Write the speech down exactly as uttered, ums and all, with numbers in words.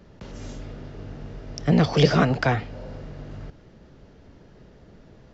она хулиганка